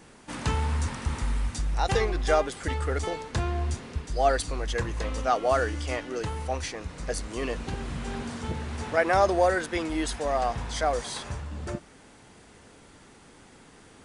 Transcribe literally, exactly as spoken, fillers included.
I think the job is pretty critical. Water is pretty much everything. Without water, you can't really function as a unit. Right now, the water is being used for uh, showers.